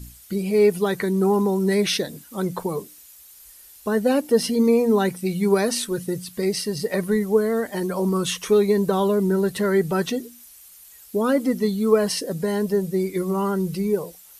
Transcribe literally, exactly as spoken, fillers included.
behave like a normal nation, unquote. By that, does he mean like the U S with its bases everywhere and almost trillion-dollar military budget? Why did the U S abandon the Iran deal